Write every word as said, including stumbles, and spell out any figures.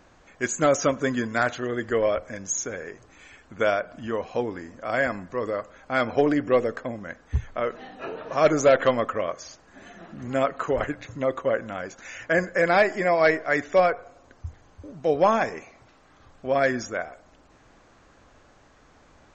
It's not something you naturally go out and say that you're holy. I am brother, I am holy brother Comey. Uh, how does that come across? Not quite, not quite nice. And, and I, you know, I, I thought, but why? Why is that?